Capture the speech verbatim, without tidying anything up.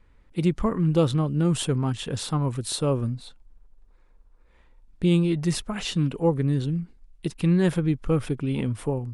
A department does not know so much as some of its servants. Being a dispassionate organism, it can never be perfectly informed.